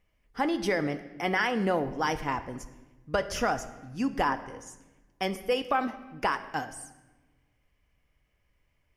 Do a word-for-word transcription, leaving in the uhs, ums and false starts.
Honey German, and I know life happens, but trust, you got this. And State Farm got us.